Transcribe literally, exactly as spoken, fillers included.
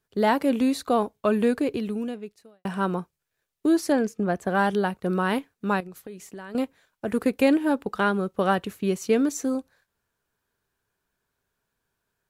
Lærke Lysgaard og Lykke Eluna Victoria Hammer. Udsendelsen var tilrettelagt af mig, Maiken Friis Lange, og du kan genhøre programmet på Radio fires hjemmeside